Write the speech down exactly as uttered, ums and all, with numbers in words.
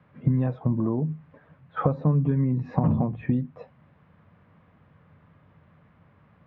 Vignas-Romblaut, soixante-deux mille cent trente-huit